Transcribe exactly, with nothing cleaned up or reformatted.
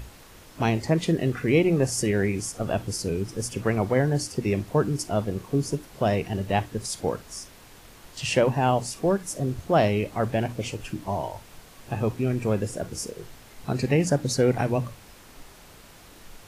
My intention in creating this series of episodes is to bring awareness to the importance of inclusive play and adaptive sports, to show how sports and play are beneficial to all. I hope you enjoy this episode. On today's episode, I welcome